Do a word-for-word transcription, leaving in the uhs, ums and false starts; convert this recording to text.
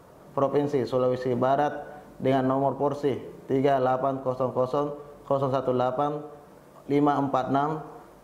Provinsi Sulawesi Barat dengan nomor porsi tiga delapan nol nol nol satu delapan lima empat enam